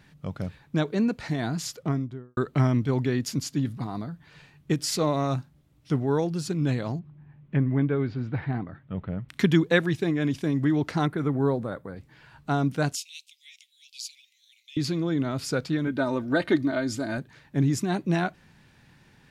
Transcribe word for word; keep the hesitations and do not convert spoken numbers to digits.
Okay. Now, in the past, under um, Bill Gates and Steve Ballmer, it saw the world as a nail and Windows as the hammer. Okay. Could do everything, anything. We will conquer the world that way. Um, that's not the way the world is anymore. Amazingly enough, Satya Nadella recognized that, and he's not now.